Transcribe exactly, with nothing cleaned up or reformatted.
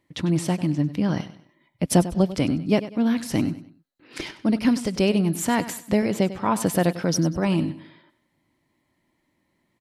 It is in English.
twenty seconds and feel it. It's uplifting, yet relaxing. When it comes to dating and sex, there is a process that occurs in the brain.